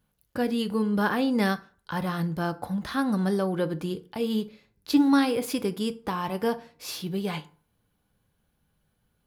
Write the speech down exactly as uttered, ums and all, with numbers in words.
ꯀꯔꯤꯒꯨꯝꯕ ꯑꯩꯅ ꯑꯔꯥꯟꯕ ꯈꯣꯡꯊꯥꯡ ꯑꯃ ꯂꯧꯔꯕꯗꯤ ꯑꯩ ꯆꯤꯡꯃꯥꯏ ꯑꯁꯤꯗꯒꯤ ꯇꯥꯔꯒ ꯁꯤꯕ ꯌꯥꯏ꯫